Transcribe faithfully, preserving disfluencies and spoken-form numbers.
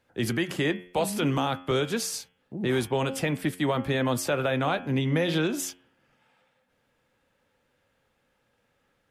He's a big kid, Boston Mark Burgess. Ooh. He was born at ten fifty-one p m on Saturday night, and he measures